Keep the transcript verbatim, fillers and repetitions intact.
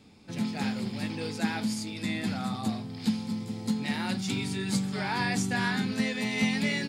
Jump out of windows, I've seen it all. Now Jesus Christ, I'm living in